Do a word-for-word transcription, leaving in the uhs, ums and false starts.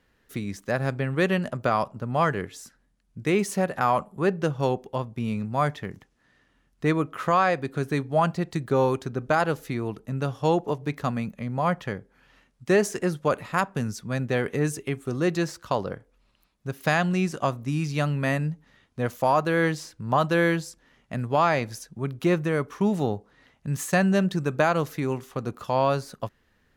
biographies that have been written about the martyrs. They set out with the hope of being martyred. They would cry because they wanted to go to the battlefield in the hope of becoming a martyr. This is what happens when there is a religious color. The families of these young men, their fathers, mothers, and wives would give their approval and send them to the battlefield for the cause of